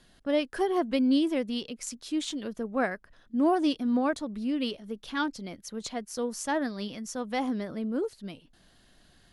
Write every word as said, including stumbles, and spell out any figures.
But it could have been neither the execution of the work, nor the immortal beauty of the countenance which had so suddenly and so vehemently moved me.